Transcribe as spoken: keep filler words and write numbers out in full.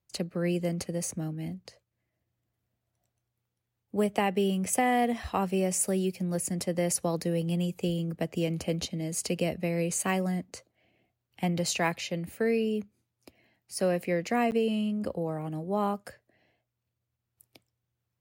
to breathe into this moment. With that being said, obviously you can listen to this while doing anything, but the intention is to get very silent and distraction free. So if you're driving or on a walk,